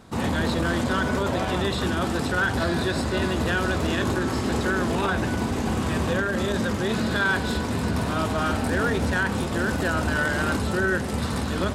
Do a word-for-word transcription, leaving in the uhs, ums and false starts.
Hey guys, you know, you talk about the condition of the track. I was just standing down at the entrance to turn one, and there is a big patch of uh, very tacky dirt down there, and I'm sure it looks